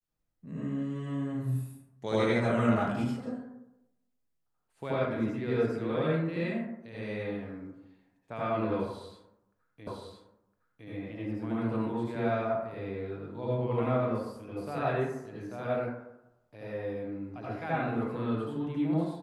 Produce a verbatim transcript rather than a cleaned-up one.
Mm, ¿podrías darme una pista? Fue a principios del siglo veinte, eh, estaban los, los eh, en ese momento en Rusia eh, gobernaban los, los zares, el zar eh, Alejandro fue uno de los últimos,